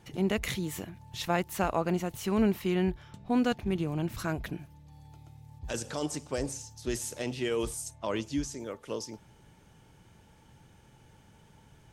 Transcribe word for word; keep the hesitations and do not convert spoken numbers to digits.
in der Krise. Schweizer Organisationen fehlen hundert Millionen Franken. As a consequence, Swiss N G Os are reducing or closing.